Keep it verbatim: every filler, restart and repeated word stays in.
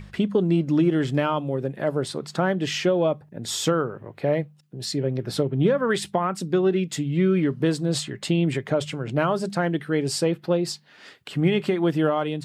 People need leaders now more than ever, so it's time to show up and serve, okay? Let me see if I can get this open. You have a responsibility to you, your business, your teams, your customers. Now is the time to create a safe place, communicate with your audience,